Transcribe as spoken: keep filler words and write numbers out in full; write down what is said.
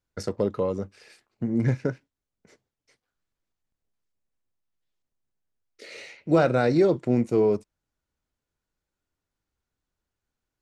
So qualcosa. Guarda, io appunto